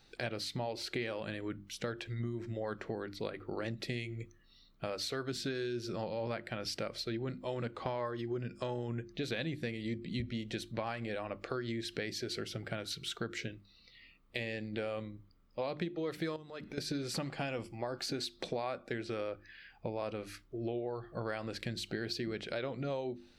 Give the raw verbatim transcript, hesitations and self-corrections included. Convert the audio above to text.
at a small scale, and it would start to move more towards like renting uh, services, all, all that kind of stuff. So you wouldn't own a car, you wouldn't own just anything. You'd, you'd be just buying it on a per use basis or some kind of subscription. And um, a lot of people are feeling like this is some kind of Marxist plot. There's a, a lot of lore around this conspiracy, which I don't know